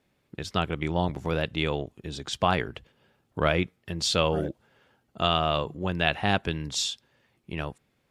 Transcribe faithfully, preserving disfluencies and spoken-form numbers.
It's not going to be long before that deal is expired, right? And so right. Uh, when that happens, you know,